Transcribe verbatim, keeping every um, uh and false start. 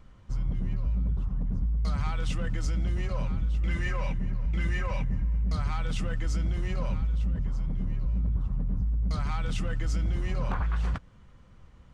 Hottest records in New York, New York, New York. The hottest records in New York. The hottest records in New York.